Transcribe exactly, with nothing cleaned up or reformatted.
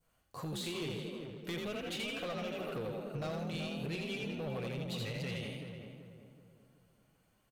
खौसेयै बेफोर थि खालामनायफोरखौ नावनि रिगिं महरै मिथिनाय जायो।